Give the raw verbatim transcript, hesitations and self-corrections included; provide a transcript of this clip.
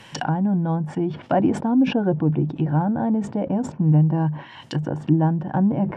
neunzehnhunderteinundneunzig war die Islamische Republik Iran eines der ersten Länder, das das Land anerkannte